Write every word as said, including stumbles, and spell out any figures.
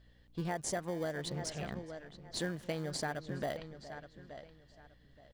He had several letters in his hand. Sir Nathaniel sat up in bed.